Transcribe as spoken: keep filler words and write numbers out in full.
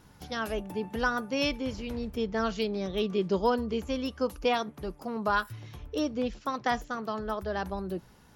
vient avec des blindés, des unités d'ingénierie, des drones, des hélicoptères de combat et des fantassins dans le nord de la bande de